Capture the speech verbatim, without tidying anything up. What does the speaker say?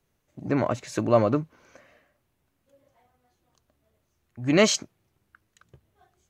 Değil mi? Açıkçası bulamadım. Güneş